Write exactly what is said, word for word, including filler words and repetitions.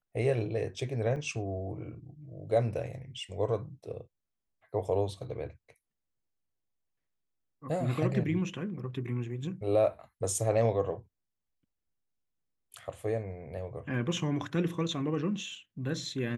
هي التشيكن رانش و- وجامدة يعني، مش مجرد حاجة وخلاص، خلي بالك. آه، جربت حاجة. بريموس؟ طيب جربت بريموس بيتزا؟ لا بس هناوي أجربه، حرفيا ناوي أجربه. آه بص، هو مختلف خالص عن بابا جونز، بس يعني